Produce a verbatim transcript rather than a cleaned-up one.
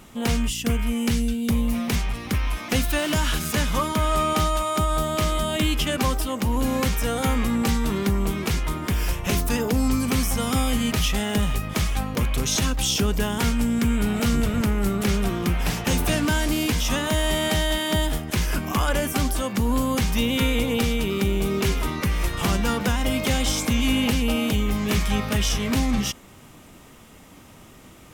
لم شدیم. حیف لحظه هایی که با تو بودم، حیف اون روزایی که با تو شب شدم، حیف منی که آرزوم تو بودی، حالا برگشتی میگی پشیمون